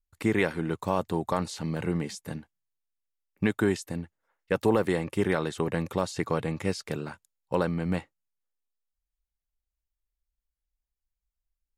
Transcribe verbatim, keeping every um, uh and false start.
kirjahylly kaatuu kanssamme rymisten. Nykyisten ja tulevien kirjallisuuden klassikoiden keskellä olemme me.